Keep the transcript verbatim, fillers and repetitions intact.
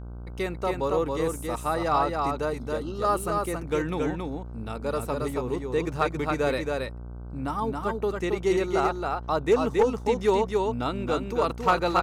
ಅಂತ ಬರೋರ್ಗೆ ಸಹಾಯ ಆಗ್ತಿದ್ದ ಎಲ್ಲಾ ಸಂಕೇತಗಳನ್ನು ನಗರಸಭೆಯವರು ತೆಗೆದುಹಾಕಿಬಿಟ್ಟಿದ್ದಾರೆ. ನಾವು ಕಟ್ಟೋ ತೆರಿಗೆಯೆಲ್ಲ ಅದೆಲ್ಲ ಹೋಗ್ತಿದ್ಯೋ ನಂಗಂತೂ ಅರ್ಥ ಆಗಲ್ಲ.